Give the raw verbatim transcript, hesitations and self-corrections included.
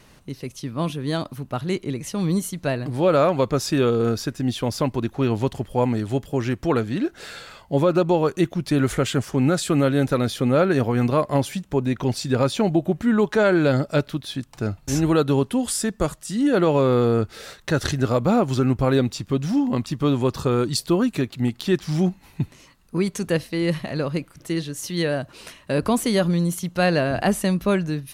Effectivement, je viens vous parler élections municipales. Voilà, on va passer euh, cette émission ensemble pour découvrir votre programme et vos projets pour la ville. On va d'abord écouter le Flash Info national et international et on reviendra ensuite pour des considérations beaucoup plus locales. À tout de suite. Et nous voilà de retour, c'est parti. Alors, euh, Catherine Rabat, vous allez nous parler un petit peu de vous, un petit peu de votre euh, historique, mais qui êtes-vous ? Oui, tout à fait. Alors écoutez, je suis euh, conseillère municipale à Saint-Paul depuis